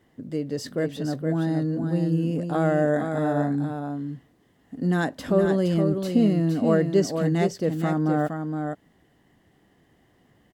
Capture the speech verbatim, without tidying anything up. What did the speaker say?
The description, the description of when, of when we, we are, are um, um, not totally, not totally in, tune in tune or disconnected, or disconnected from, our, from our